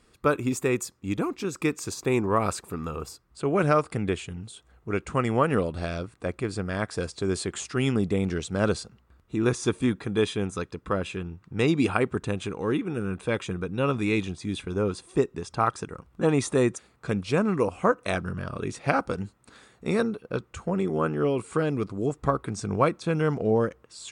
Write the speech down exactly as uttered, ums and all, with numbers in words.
But he states, you don't just get sustained R O S C from those. So what health conditions would a twenty-one-year-old have that gives him access to this extremely dangerous medicine? He lists a few conditions like depression, maybe hypertension, or even an infection, but none of the agents used for those fit this toxidrome. Then he states, congenital heart abnormalities happen, and a twenty-one-year-old friend with Wolff-Parkinson-White syndrome or